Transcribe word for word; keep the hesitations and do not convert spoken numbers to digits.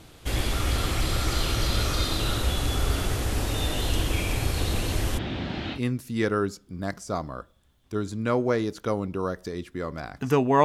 In theaters next summer. There's no way it's going direct to H B O Max. The world